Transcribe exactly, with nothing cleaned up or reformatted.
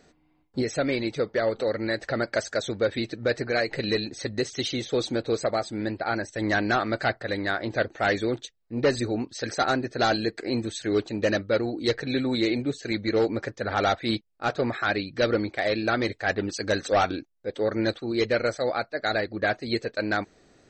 የሰሜን ኢትዮጵያው ጦርነት ከመቀስቀሱ በፊት በትግራይ ክልል ስድስት ሺህ ሦስት መቶ ሰባ ስምንት አነስተኛና መካከለኛ ኢንተርፕራይዞች እንደዚሁም ስልሳ አንድ ትላልቅ ኢንዱስትሪዎች እንደነበሩ የክልሉ የኢንዱስትሪ ቢሮ ምክትል ኃላፊ አቶ መሐሪ ገብረ ሚካኤል ለአሜሪካ ድምጽ ገልጸዋል። በጦርነቱ የደረሰው አጠቃላይ ጉዳት እየተጠና